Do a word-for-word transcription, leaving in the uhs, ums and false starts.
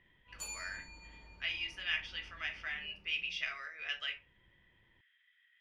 I used them actually for my friend's baby shower who had like